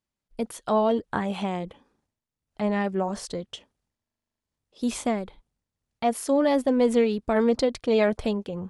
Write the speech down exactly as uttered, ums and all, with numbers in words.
It's all I had, and I've lost it," he said, as soon as the misery permitted clear thinking.